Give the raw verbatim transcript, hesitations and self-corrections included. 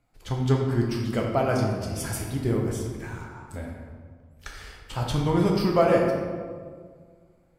점점 그 주기가 빨라지는지 사색이 되어갔습니다. 네. 좌천동에서 출발해